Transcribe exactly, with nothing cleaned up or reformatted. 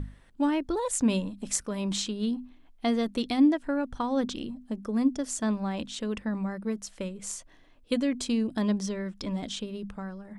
"Why, bless me!" exclaimed she, as at the end of her apology a glint of sunlight showed her Margaret's face, hitherto unobserved in that shady parlor.